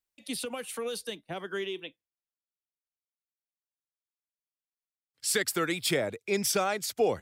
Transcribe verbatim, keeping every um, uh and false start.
Thank you so much for listening. Have a great evening. six thirty C H E D Inside Sports.